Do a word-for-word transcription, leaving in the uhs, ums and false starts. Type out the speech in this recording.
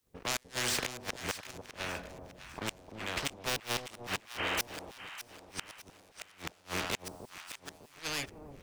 really